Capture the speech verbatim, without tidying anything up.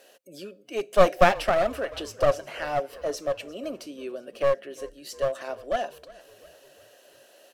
you it like that triumvirate just doesn't have as much meaning to you in the characters that you still have left.